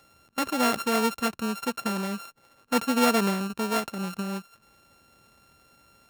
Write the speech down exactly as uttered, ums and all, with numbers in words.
Michael went to where he was collecting his sick cleaners, or to the other man with a wart on his nose.